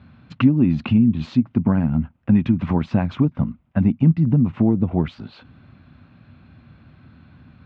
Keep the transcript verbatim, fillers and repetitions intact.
Gillies came to seek the bran, and they took the four sacks with them, and they emptied them before the horses.